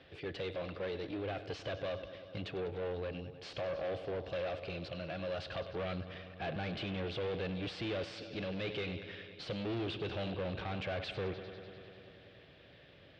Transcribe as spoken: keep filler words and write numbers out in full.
if you're Tavon Gray, that you would have to step up into a role and start all four playoff games on an M L S Cup run at nineteen years old. And you see us, you know, making some moves with homegrown contracts for